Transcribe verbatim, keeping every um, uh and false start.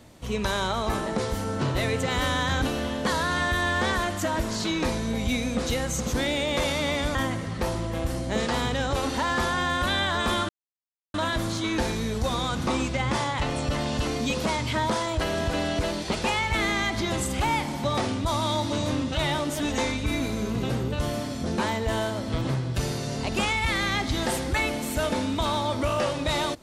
Came out, and every time I touch you, you just tremble, and I know how much you want me. That you can't hide. Can I just have one moment dance with you, my love? Can I just make some more romance?